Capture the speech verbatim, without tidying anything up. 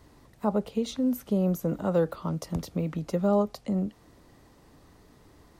Applications, games, and other content may be developed in